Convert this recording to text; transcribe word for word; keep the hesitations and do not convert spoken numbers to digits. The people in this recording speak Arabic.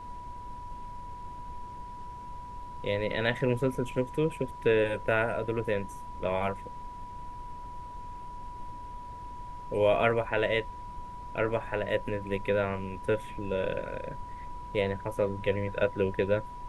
يعني انا اخر مسلسل شفته شفت آه، بتاع ادولوتنس لو عارفه. هو اربع حلقات. اربع حلقات نزل كده عن طفل، آه، يعني حصل جريمة قتل وكده.